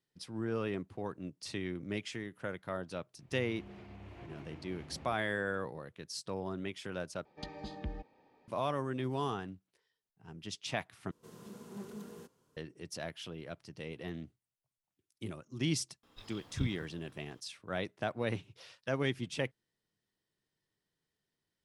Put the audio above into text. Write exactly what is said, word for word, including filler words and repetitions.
It's really important to make sure your credit card's up to date. You know, they do expire or it gets stolen. Make sure that's up. If auto renew on, um, just check from it, it's actually up to date, and you know, at least do it two years in advance, right? That way, that way, if you check